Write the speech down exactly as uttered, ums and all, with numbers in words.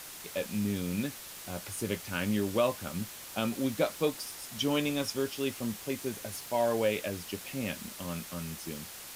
at noon uh, Pacific time. You're welcome. Um, we've got folks joining us virtually from places as far away as Japan on, on Zoom.